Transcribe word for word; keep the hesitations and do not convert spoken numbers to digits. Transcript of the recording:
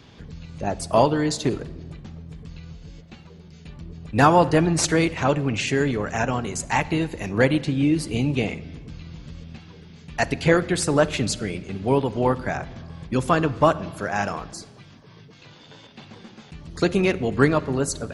That's all there is to it. Now I'll demonstrate how to ensure your add-on is active and ready to use in-game. At the character selection screen in World of Warcraft, you'll find a button for add-ons. Clicking it will bring up a list of